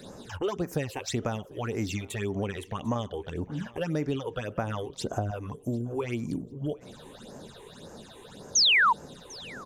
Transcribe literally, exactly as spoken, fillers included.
A little bit first actually about what it is you do and what it is Black Marble do, and then maybe a little bit about um, where you, what